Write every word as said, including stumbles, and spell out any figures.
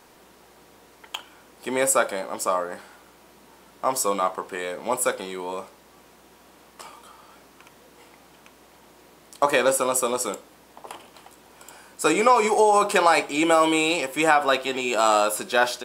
Give me a second. I'm sorry. I'm so not prepared. One second, you all. Okay, listen, listen, listen. So you know you all can like email me if you have like any uh, suggestions.